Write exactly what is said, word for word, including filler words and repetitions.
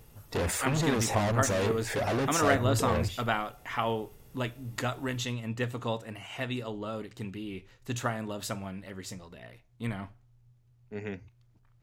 Der Friede des Herrn sei für alle Zeiten. I'm going to write love songs about how like gut-wrenching and difficult and heavy a load it can be to try and love someone every single day, you know? Mm-hmm.